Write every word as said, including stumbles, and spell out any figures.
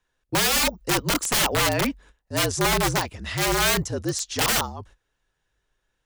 Well, it looks that way, as long as I can hang on to this job.